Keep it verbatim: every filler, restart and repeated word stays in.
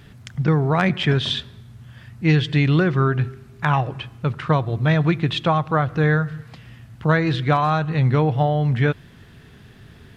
The righteous is delivered out of trouble. Man, we could stop right there, praise God, and go home just